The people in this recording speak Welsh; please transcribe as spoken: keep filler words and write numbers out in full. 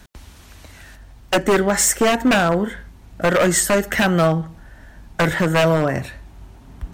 Ydy'r wasgiad mawr, yr oesoedd canol, yr rhyfel oer.